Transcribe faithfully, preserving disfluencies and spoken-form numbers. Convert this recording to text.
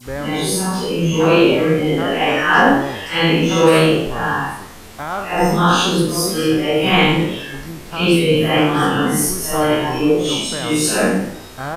Just to enjoy everything that they have and enjoy uh, as much as possibly they can, even if they might not necessarily have the option to do so.